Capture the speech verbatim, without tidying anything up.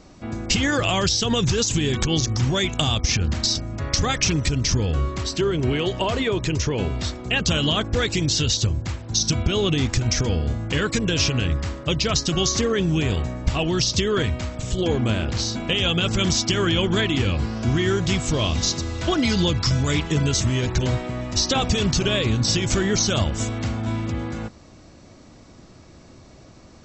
Here are some of this vehicle's great options: traction control, steering wheel audio controls, anti-lock braking system, stability control, air conditioning, adjustable steering wheel, power steering, floor mats, A M F M stereo radio, rear defrost. Wouldn't you look great in this vehicle? Stop in today and see for yourself.